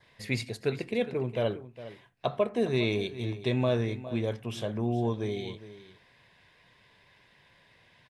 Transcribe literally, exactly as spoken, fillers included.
físicas, pero te quería preguntar algo. Aparte de el tema de cuidar tu salud, de